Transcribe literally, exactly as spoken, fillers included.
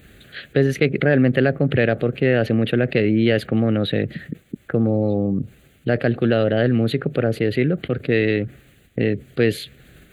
Pues es que realmente la compré era porque hace mucho la quería, es como, no sé, como la calculadora del músico, por así decirlo, porque eh, pues